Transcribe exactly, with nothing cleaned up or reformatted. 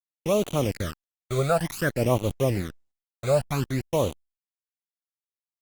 Well, Kanika, we will not accept that offer from you. And our thank you for it.